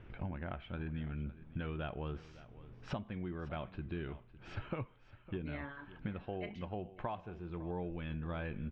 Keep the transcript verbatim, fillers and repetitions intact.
Oh my gosh, I didn't even know that was something we were about to do. So, you know, yeah. I mean, the whole the whole process is a whirlwind, right? And